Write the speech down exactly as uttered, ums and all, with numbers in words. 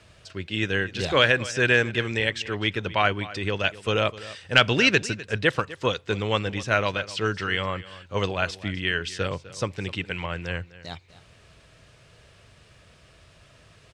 this week either. Just yeah. go ahead and sit him, give him the extra week of the bye week to heal that foot up. And I believe it's a, a different foot than the one that he's had all that surgery on over the last few years. So something to keep in mind there. Yeah.